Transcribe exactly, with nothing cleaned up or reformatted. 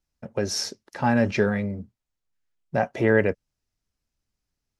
It was kind of during that period of